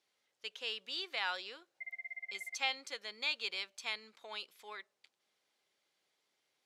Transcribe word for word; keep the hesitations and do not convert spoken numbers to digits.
The K B value is ten to the negative ten point four.